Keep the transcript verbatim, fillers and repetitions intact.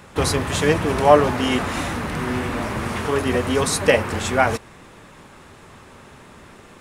Semplicemente un ruolo di, come dire, di ostetici, vale?